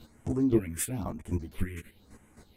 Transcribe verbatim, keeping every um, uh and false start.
Lingering sound can be created.